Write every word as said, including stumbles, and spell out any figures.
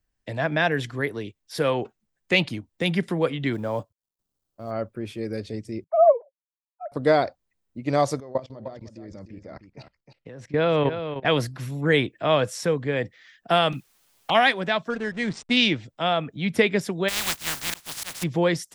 And that matters greatly. So thank you. Thank you for what you do, Noah. Oh, I appreciate that, J T. I forgot. You can also go watch my docu series on Peacock. Let's go. Let's go. That was great. Oh, it's so good. Um, all right. Without further ado, Steve, um, you take us away with your beautiful, sexy voice